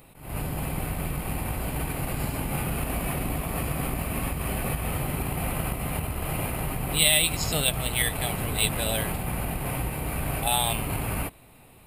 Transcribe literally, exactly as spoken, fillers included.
Yeah, you can still definitely hear it come from the impeller. Um,